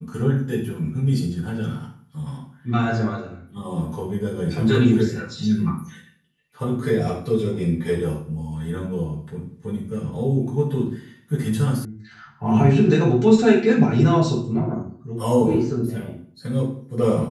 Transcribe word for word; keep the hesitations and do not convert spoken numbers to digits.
그럴 때 좀 흥미진진하잖아. 어, 맞아, 맞아. 어, 거기다가 이제 감정이 헐크의, 입사지. 음, 헐크의 압도적인 괴력, 뭐, 이런 거 보, 보니까, 어우, 그것도 그 괜찮았어. 음. 아, 요즘 내가 못 본 스타일이 꽤 많이 나왔었구나. 그런 거 꽤 어우, 생- 있었네. 생각보다